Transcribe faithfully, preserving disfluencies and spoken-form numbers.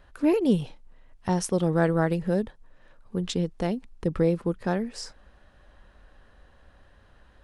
"Granny," asked Little Red Riding Hood, when she had thanked the brave woodcutters,